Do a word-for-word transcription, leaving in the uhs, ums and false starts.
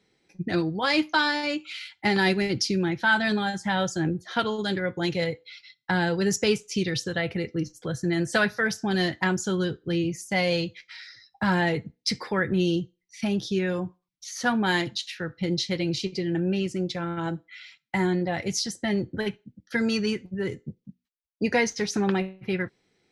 no Wi-Fi. And I went to my father-in-law's house and I'm huddled under a blanket uh, with a space heater so that I could at least listen in. So I first want to absolutely say uh, to Courtney, thank you so much for pinch hitting. She did an amazing job. And uh, it's just been like, for me, the, the you guys are some of my favorite